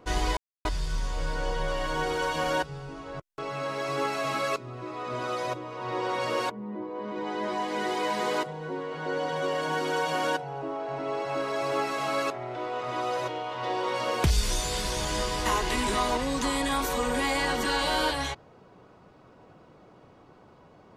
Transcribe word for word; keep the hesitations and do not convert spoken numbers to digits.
Holding on forever.